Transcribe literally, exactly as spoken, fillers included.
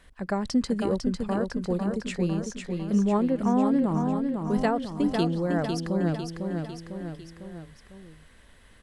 I got into the open park, avoiding the trees, and wandered on and on, without thinking where I was going.